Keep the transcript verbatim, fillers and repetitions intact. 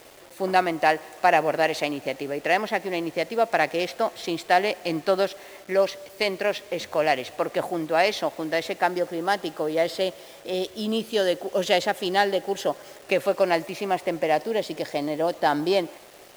fundamental para abordar esa iniciativa. Y traemos aquí una iniciativa para que esto se instale en todos los centros escolares, porque junto a eso, junto a ese cambio climático y a ese eh, inicio de, o sea, esa final de curso que fue con altísimas temperaturas y que generó también